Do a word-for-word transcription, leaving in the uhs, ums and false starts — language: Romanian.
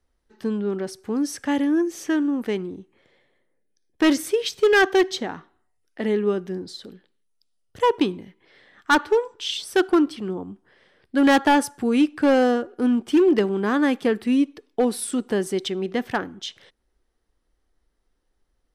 așteptând un răspuns care însă nu veni. Persiști în a tăcea, reluă dânsul. Prea bine, atunci să continuăm. Dumneata spui că în timp de un an ai cheltuit o sută zece mii de franci.